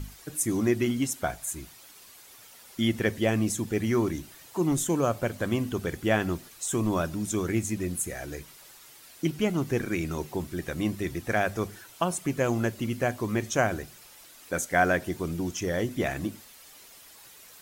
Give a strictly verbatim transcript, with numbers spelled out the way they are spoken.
degli spazi. I tre piani superiori, con un solo appartamento per piano, sono ad uso residenziale. Il piano terreno, completamente vetrato, ospita un'attività commerciale. La scala che conduce ai piani